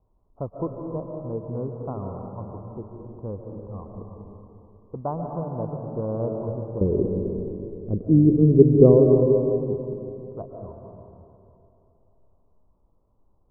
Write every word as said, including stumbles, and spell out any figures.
Her footsteps made no sound on the thick Turkey carpet. The banker never stirred or stayed, and even the dog slept on.